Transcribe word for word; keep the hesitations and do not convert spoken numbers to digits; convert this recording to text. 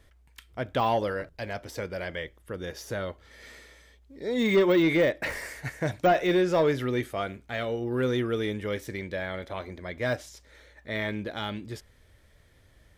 a dollar an episode that I make for this. So you get what you get. But it is always really fun. I really, really enjoy sitting down and talking to my guests and um, just